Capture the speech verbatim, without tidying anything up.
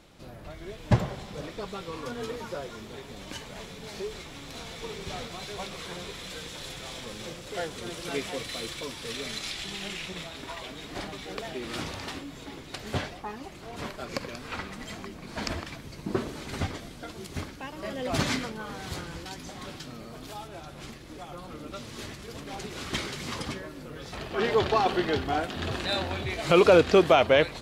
Three, four, five pounds yan. Parang malalaki yung mga Where you go bopping it, man? Now look at the tote bag, babe.